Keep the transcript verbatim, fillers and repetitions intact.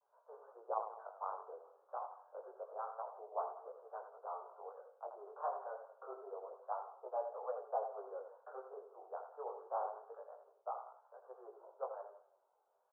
并不是要你发一个执照，而是怎么样找出完全就像你们刚刚说的，而且是看一个科学的文章，现在所谓在推的科学素养，其实我觉得大家是这个能力吧，呃，就是用很